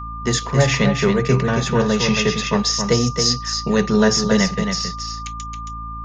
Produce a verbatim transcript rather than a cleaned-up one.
discretion to recognize relationships from states with less benefits.